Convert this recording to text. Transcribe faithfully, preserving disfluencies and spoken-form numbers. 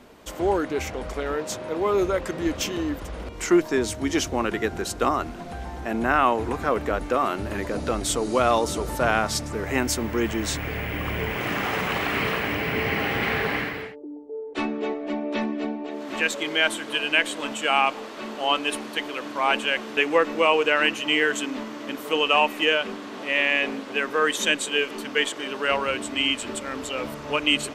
For additional clearance and whether that could be achieved. Truth is, we just wanted to get this done. And now, look how it got done, and it got done so well, so fast. They're handsome bridges. Jet Ski Master did an excellent job on this particular project. They work well with our engineers in, in Philadelphia, and they're very sensitive to basically the railroad's needs in terms of what needs to